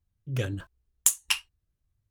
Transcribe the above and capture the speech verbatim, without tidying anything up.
Ghana.